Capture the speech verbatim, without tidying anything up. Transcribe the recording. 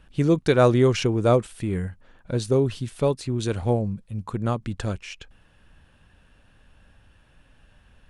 He looked at Alyosha without fear, as though he felt he was at home and could not be touched.